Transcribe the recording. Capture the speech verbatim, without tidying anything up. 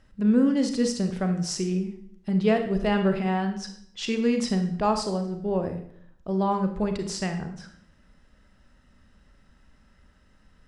The moon is distant from the sea, and yet with amber hands she leads him, docile as a boy, along appointed sands.